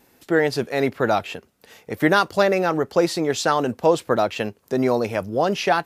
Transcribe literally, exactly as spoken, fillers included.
experience of any production. If you're not planning on replacing your sound in post-production, then you only have one shot